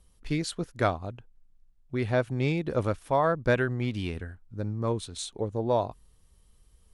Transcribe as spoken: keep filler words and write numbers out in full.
peace with God, we have need of a far better mediator than Moses or the law.